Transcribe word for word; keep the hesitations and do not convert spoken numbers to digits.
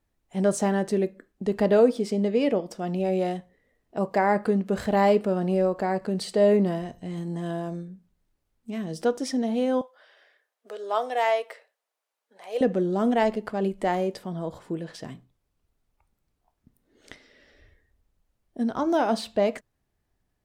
En dat zijn natuurlijk de cadeautjes in de wereld, wanneer je elkaar kunt begrijpen, wanneer je elkaar kunt steunen. En um, ja, dus dat is een heel belangrijk, een hele belangrijke kwaliteit van hooggevoelig zijn. Een ander aspect